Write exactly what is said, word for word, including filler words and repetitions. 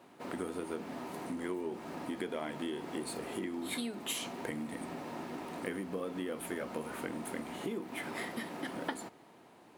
because as a mural, you get the idea it's a huge, huge. painting. Everybody are figure about thing, huge.